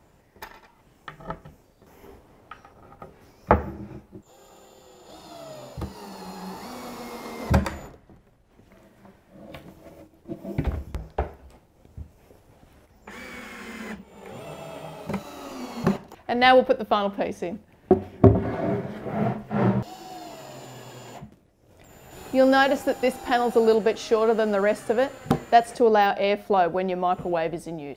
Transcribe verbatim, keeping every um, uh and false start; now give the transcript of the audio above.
And now we'll put the final piece in. You'll notice that this panel's a little bit shorter than the rest of it. That's to allow airflow when your microwave is in use.